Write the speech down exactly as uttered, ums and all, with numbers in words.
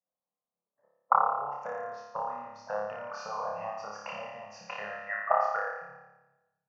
Global Affairs believes that doing so enhances Canadian security and prosperity.